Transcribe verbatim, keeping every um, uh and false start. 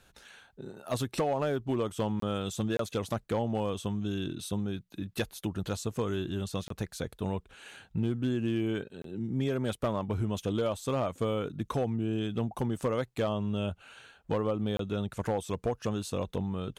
Alltså Klarna är ett bolag som, som vi älskar att snacka om och som vi som är ett jättestort intresse för i, i den svenska techsektorn, och nu blir det ju mer och mer spännande på hur man ska lösa det här, för det kom ju, de kom ju förra veckan, var det väl med en kvartalsrapport som visar att de